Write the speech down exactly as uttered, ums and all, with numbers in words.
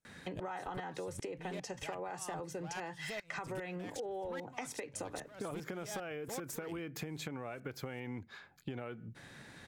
right on our doorstep and to throw ourselves into covering all aspects of it. I was going to say, it's it's that weird tension, right, between, you know,